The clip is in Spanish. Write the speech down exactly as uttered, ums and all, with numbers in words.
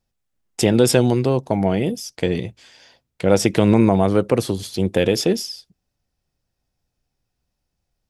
siendo ese mundo como es, que, que ahora sí que uno nomás ve por sus intereses.